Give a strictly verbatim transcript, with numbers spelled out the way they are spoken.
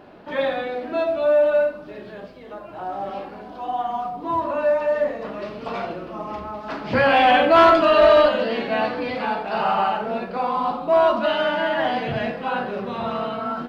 Je me veux dévertir à table quand mon verre est malheureux. Je me veux dévertir à table quand mon verre est malheureux.